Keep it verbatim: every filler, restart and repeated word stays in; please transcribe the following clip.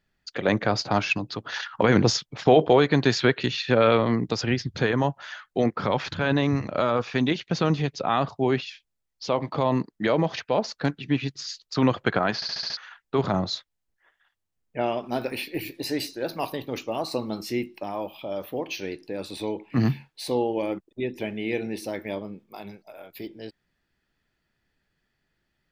Gelenk austauschen und so. Aber eben das Vorbeugende ist wirklich ähm, das Riesenthema. Und Krafttraining äh, finde ich persönlich jetzt auch, wo ich sagen kann, ja, macht Spaß, könnte ich mich jetzt zu noch begeistern. Durchaus. Ja, nein, ich, ich, es ist, das macht nicht nur Spaß, sondern man sieht auch äh, Fortschritte. Also so, Mhm. so äh, wir trainieren, ich sage, wir haben einen äh, Fitness.